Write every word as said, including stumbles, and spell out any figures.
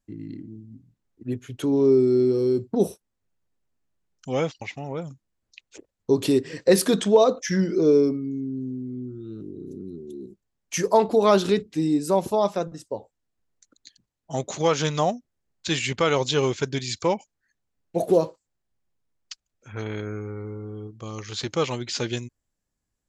Et il est plutôt euh, pour. Ouais, franchement, ouais. Ok. Est-ce que toi, tu, euh, tu encouragerais tes enfants à faire des sports? Encourager, non. Tu sais, je vais pas leur dire euh, faites de l'e-sport. Pourquoi? Euh, bah, je sais pas, j'ai envie que ça vienne.